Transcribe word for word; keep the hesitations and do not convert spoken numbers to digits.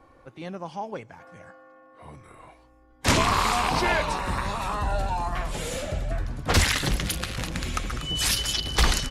At the end of the hallway back there. Oh no. Shit!